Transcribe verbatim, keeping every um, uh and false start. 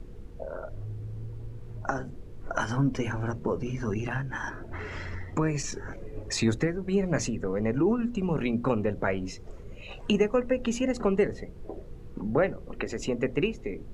¿A, a dónde habrá podido ir Ana? Pues, si usted hubiera nacido en el último rincón del país y de golpe quisiera esconderse, bueno, porque se siente triste,